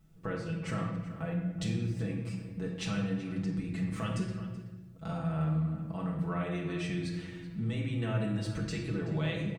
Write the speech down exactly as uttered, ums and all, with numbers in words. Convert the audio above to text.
President Trump, I do think that China needed to be confronted um, on a variety of issues. Maybe not in this particular way,